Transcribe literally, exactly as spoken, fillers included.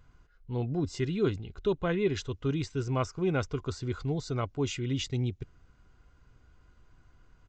Ну, будь серьезней, кто поверит, что турист из Москвы настолько свихнулся на почве личной неприязни